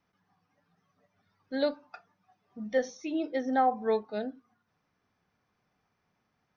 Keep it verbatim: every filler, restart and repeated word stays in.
Look, the seam is now broken.